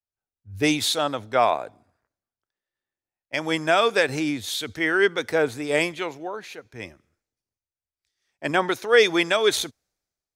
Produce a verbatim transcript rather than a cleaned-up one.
the Son of God. And we know that he's superior because the angels worship him. And number three, we know his